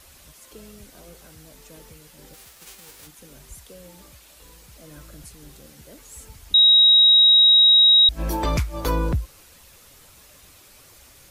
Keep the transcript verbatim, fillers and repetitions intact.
my skin. I was, I'm not dragging it, I'm just pushing it into my skin, and I'll continue doing this.